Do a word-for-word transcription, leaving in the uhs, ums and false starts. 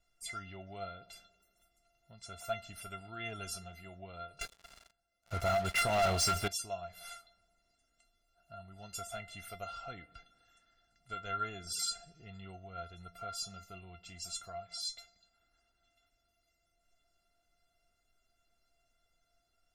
through your word. I want to thank you for the realism of your word about the trials of this life. And we want to thank you for the hope that there is in your word, in the person of the Lord Jesus Christ.